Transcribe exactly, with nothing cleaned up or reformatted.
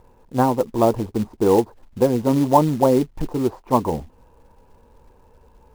Now that blood has been spilled, there is only one way, pitiless struggle.